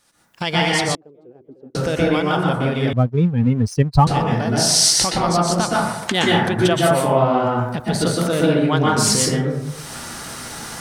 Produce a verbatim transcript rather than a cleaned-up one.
Hi guys, welcome to thirty-one of the Beauty of Ugly. My name is Sim Tong, and let's talk about some stuff. Yeah, yeah good, good job, job for uh, episode thirty-one, Sim.